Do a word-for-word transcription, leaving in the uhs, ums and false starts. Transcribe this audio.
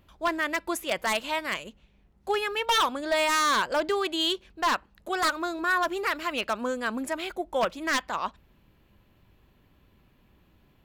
วันนั้นนะกูเสียใจแค่ไหนกูยังไม่บอกมึงเลยอ่ะแล้วดูดิแบบกูรักมึงมากแล้วพี่นัททำอย่างกับมึงอ่ะมึงจะไม่ให้กูโกรธพี่นัทหรอ